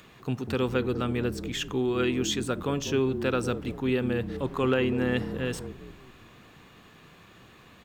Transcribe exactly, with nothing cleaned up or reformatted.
komputerowego dla mieleckich szkół już się zakończył. Teraz aplikujemy o kolejny